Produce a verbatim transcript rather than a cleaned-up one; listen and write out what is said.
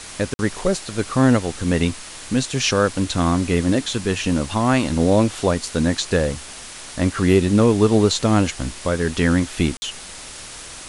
At the request of the Carnival Committee, Mister Sharp and Tom gave an exhibition of high and long flights the next day, and created no little astonishment by their daring feats.